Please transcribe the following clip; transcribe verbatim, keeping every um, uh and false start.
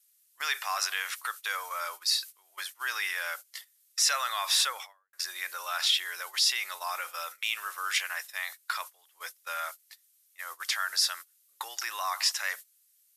really positive. Crypto uh, was was really uh, selling off so hard at the end of last year that we're seeing a lot of uh, mean reversion, I think, coupled with uh, you know return to some Goldilocks type